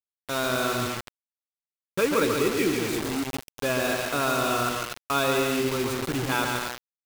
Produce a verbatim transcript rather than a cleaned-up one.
Uh, tell you what I did do this week that uh, I was pretty happy